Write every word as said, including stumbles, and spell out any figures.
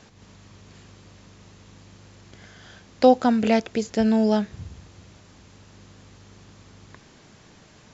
током блядь пиздануло